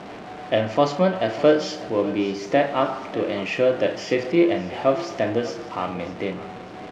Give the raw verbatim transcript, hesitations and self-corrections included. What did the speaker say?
Enforcement efforts will be stepped up to ensure that safety and health standards are maintained.